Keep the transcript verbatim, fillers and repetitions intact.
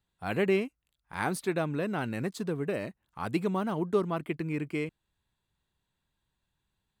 அடடே! ஆம்ஸ்டர்டாம்ல நான் நனைச்சத விட அதிகமான அவுட்டோர் மார்க்கெட்டுங்க இருக்கே!